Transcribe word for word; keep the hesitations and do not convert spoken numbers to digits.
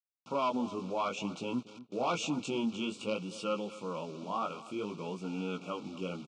problems with Washington. Washington just had to settle for a lot of field goals and ended up helping get them